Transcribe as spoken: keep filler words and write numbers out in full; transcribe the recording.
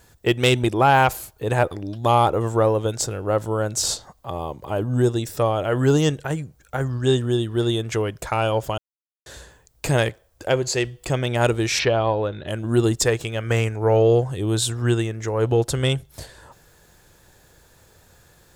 It made me laugh. It had a lot of relevance and irreverence. Um, I really thought, I really, I, I really, really, really enjoyed Kyle finally kind of, I would say, coming out of his shell and, and really taking a main role. It was really enjoyable to me.